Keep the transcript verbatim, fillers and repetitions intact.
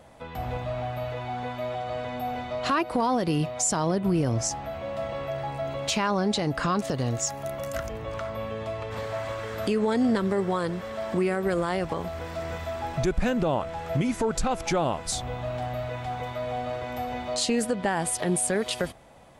High quality, solid wheels. Challenge and confidence. E one number one, we are reliable. Depend on me for tough jobs. Choose the best and search for